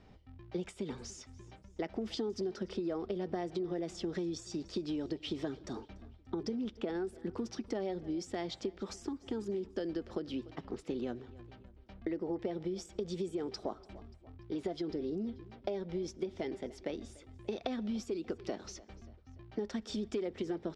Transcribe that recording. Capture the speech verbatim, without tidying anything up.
L'excellence. La confiance de notre client est la base d'une relation réussie qui dure depuis vingt ans. En deux mille quinze, le constructeur Airbus a acheté pour cent quinze mille tonnes de produits à Constellium. Le groupe Airbus est divisé en trois. Les avions de ligne, Airbus Defence and Space et Airbus Helicopters. Notre activité la plus importante